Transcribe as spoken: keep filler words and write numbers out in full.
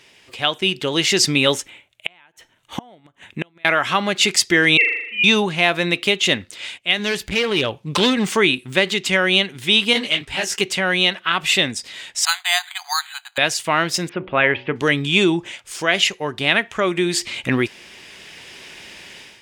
healthy, delicious meals at home, no matter how much experience you have in the kitchen. And there's paleo, gluten-free, vegetarian, vegan, and pescatarian options. Sunbasket works with the best farms and suppliers to bring you fresh organic produce and re-